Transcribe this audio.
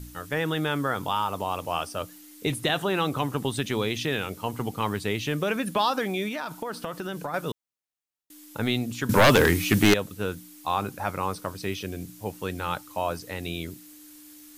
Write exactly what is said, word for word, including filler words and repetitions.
or family member and blah, blah, blah, blah. So it's definitely an uncomfortable situation, an uncomfortable conversation. But if it's bothering you, yeah, of course, talk to them privately. I mean, it's your brother. You should be able to on, have an honest conversation and hopefully not cause any